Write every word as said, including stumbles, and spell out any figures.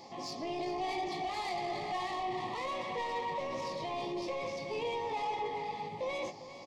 Sweeter when it's right about. I got the strangest feeling. This